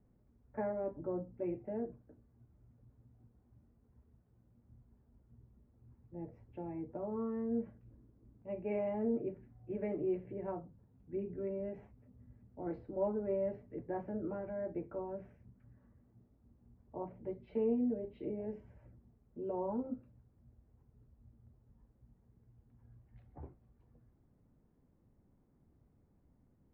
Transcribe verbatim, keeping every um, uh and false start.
Carrot gold plated. Let's try it on. Again, if even if you have big wrist or small wrist, it doesn't matter because of the chain, which is long.